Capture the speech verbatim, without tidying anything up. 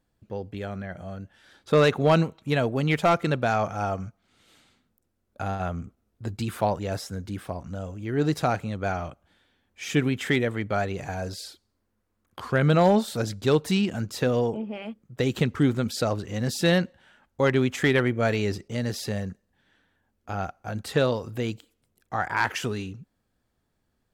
people be on their own. So like one, you know, when you're talking about um, um, the default yes and the default no, you're really talking about, should we treat everybody as criminals, as guilty until mm-hmm. they can prove themselves innocent? Or do we treat everybody as innocent uh, until they are actually